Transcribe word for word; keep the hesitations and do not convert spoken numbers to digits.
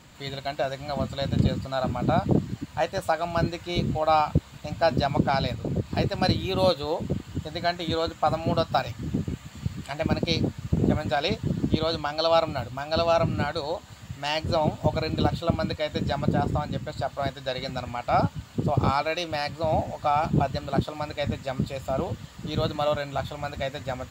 ఫీజుల కంటే అధికంగా వసూలు అయితే చేస్తున్నారన్నమాట. అయితే సగం మందికి కూడా ఇంకా జమ కాలేదు. అయితే మరి ఈరోజు, ఎందుకంటే ఈరోజు పదమూడో తారీఖు అంటే మనకి క్షమించాలి, ఈరోజు మంగళవారం నాడు మంగళవారం నాడు మ్యాక్సిమం ఒక రెండు లక్షల మందికి అయితే జమ చేస్తామని చెప్పేసి చెప్పడం అయితే జరిగిందనమాట. సో ఆల్రెడీ మ్యాక్సిమం ఒక పద్దెనిమిది లక్షల మందికి అయితే జమ చేస్తారు. ఈరోజు మరో రెండు లక్షల మందికి అయితే జమ